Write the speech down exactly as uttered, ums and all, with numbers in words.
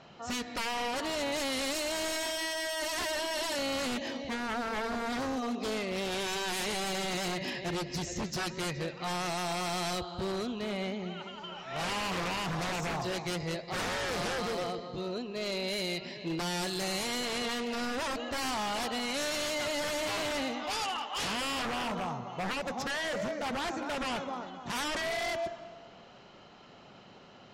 सितारे होंगे। अरे जिस जगह आपने जिस जगह आपने नालैन उतारे। बहुत अच्छे, जिंदाबाद जिंदाबाद।